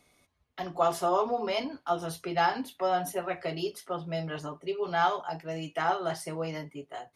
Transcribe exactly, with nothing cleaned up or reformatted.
En qualsevol moment, els aspirants poden ser requerits pels membres del tribunal a acreditar la seua identitat.